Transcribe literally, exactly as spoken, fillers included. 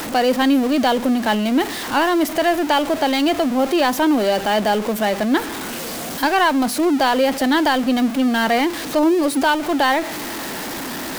परेशानी होगी दाल को निकालने में। अगर हम इस तरह से दाल को तलेंगे तो बहुत ही आसान हो जाता है दाल को फ्राई करना। अगर आप मसूर दाल या चना दाल की नमकीन बना रहे हैं तो हम उस दाल को डायरेक्ट